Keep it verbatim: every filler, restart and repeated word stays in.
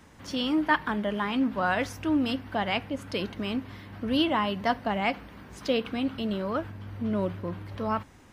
Change the underlined words to make correct statement. Rewrite the correct statement in your notebook. तो आप